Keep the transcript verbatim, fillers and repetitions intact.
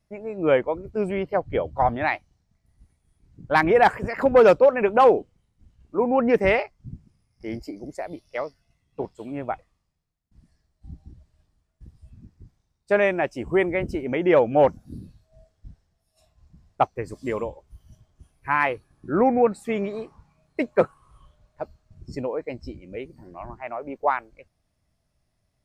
những cái người có cái tư duy theo kiểu còm như này là nghĩa là sẽ không bao giờ tốt lên được đâu, luôn luôn như thế, thì anh chị cũng sẽ bị kéo tụt xuống như vậy. Cho nên là chỉ khuyên các anh chị mấy điều: một, tập thể dục điều độ; hai, luôn luôn suy nghĩ tích cực. Thấp, xin lỗi các anh chị, mấy cái thằng nó hay nói bi quan ấy.